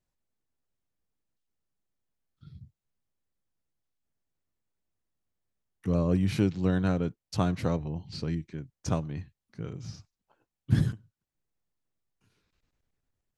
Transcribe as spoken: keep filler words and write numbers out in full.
Well, you should learn how to time travel so you could tell me, because